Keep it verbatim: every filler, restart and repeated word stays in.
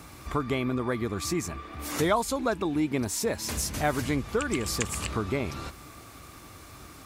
per game in the regular season. They also led the league in assists, averaging thirty assists per game.